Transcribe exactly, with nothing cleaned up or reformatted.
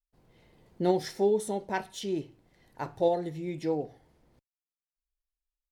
Nos chevaux sont partis, à Port-le-Vieux-Joe.